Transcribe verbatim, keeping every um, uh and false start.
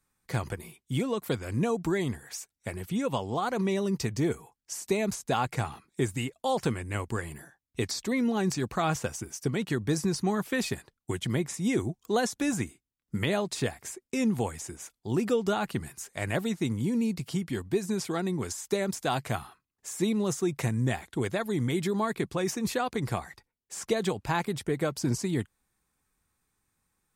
company, you look for the no-brainers. And if you have a lot of mailing to do, Stamps dot com is the ultimate no-brainer. It streamlines your processes to make your business more efficient, which makes you less busy. Mail checks, invoices, legal documents, and everything you need to keep your business running with Stamps dot com. Seamlessly connect with every major marketplace and shopping cart. Schedule package pickups and see your